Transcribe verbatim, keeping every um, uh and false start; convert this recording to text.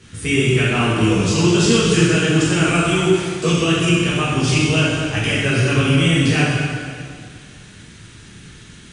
Fer canal Lió. Salutacions des de Llagostera Ràdio, tot l'equip que fa possible aquest esdeveniment ja